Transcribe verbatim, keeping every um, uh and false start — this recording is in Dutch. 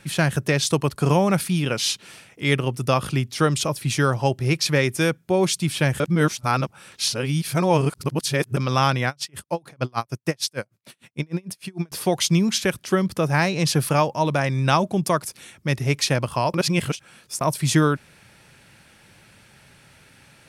zijn getest op het coronavirus. Eerder op de dag liet Trumps adviseur Hope Hicks weten positief zijn gemurfd aan de Melania zich ook hebben laten testen. In een interview met Fox News zegt Trump dat hij en zijn vrouw allebei nauw contact met Hicks hebben gehad. De adviseur